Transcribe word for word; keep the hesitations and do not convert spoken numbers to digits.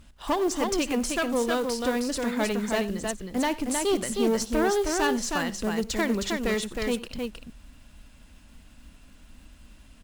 Holmes had Holmes taken had several notes during Mister Harding's, Harding's evidence, evidence, and I could and see I could that he was thoroughly satisfied by the turn which affairs were taking.